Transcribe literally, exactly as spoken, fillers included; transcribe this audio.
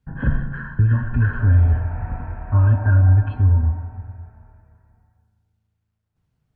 Do not be afraid. I am the cure.